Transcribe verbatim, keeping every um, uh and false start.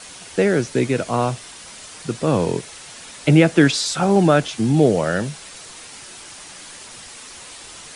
there as they get off the boat. And yet there's so much more